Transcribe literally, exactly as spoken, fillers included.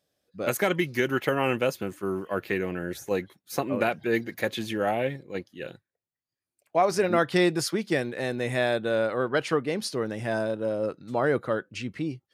But that's got to be good return on investment for arcade owners. Like something oh, that yeah. big that catches your eye. Like, yeah. Well, I was in an arcade this weekend and they had, uh, or a retro game store, and they had uh, Mario Kart G P.